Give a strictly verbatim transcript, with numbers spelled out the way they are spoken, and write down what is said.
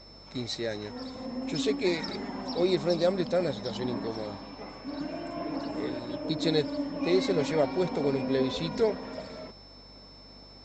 quince años. Yo sé que hoy el Frente Amplio está en una situación incómoda. El Pichinete se lo lleva puesto con un plebiscito